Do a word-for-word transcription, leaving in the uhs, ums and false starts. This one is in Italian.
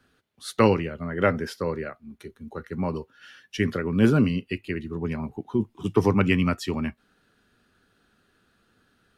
storia, una grande storia che in qualche modo c'entra con Nesami e che vi riproponiamo sotto forma di animazione.